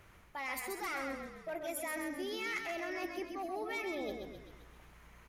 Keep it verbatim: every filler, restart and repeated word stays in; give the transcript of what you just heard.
para Sudán, porque Zambia era un equipo juvenil.